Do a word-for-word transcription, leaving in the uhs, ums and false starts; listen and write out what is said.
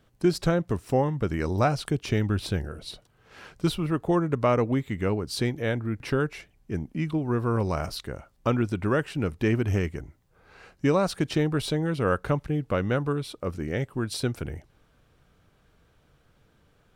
this time performed by the Alaska Chamber Singers. This was recorded about a week ago at Saint Andrew Church in Eagle River, Alaska, under the direction of David Hagen. The Alaska Chamber Singers are accompanied by members of the Anchorage Symphony.